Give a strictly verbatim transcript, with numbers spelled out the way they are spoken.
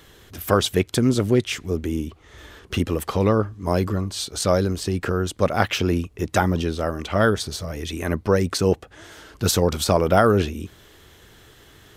the first victims of which will be people of colour, migrants, asylum seekers, but actually it damages our entire society and it breaks up the sort of solidarity